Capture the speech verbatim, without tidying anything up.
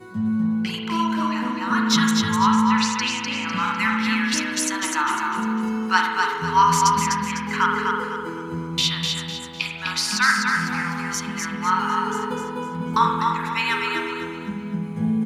People who have not just lost their standing among their peers in the synagogue, but but lost their income, and most certainly are losing their lives, on their family.